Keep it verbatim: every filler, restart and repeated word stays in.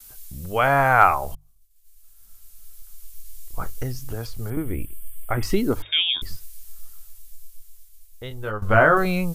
Wow. What is this movie? I see the face. In their varying